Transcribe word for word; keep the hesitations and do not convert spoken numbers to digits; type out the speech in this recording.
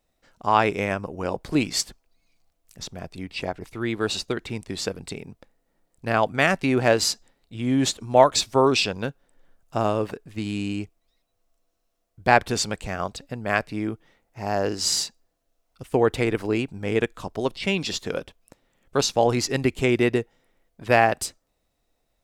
I am well pleased. That's Matthew chapter three, verses thirteen through seventeen. Now, Matthew has used Mark's version of the baptism account, and Matthew has authoritatively made a couple of changes to it. First of all, he's indicated that